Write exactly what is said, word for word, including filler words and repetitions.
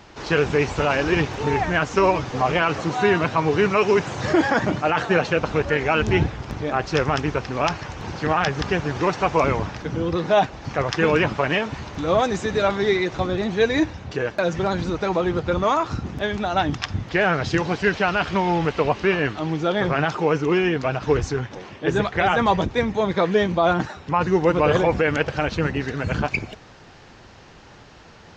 של איזה ישראלי מלפני עשור, מראה על סוסים, איך אמורים לרוץ. הלכתי לשטח ותרגלתי עד שהבנתי את התנועה. תשמע, איזה כיף לפגוש אותך פה היום. כיף לראות אותך. אתה מכיר עוד יחפנים? לא, ניסיתי להביא את חברים שלי. כן. להסביר להם שזה יותר בריא ויותר נוח. הם עם נעליים. כן, אנשים חושבים שאנחנו מטורפים. המוזרים. ואנחנו הזויים, ואנחנו איזה איזה מבטים פה מקבלים. מה התגובות ברחוב באמת, איך אנשים מגיבים אליך?